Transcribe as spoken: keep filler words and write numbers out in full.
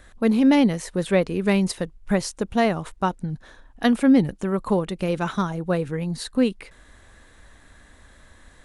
When Jimenez was ready, Rainsford pressed the play-off button, and for a minute the recorder gave a high, wavering squeak.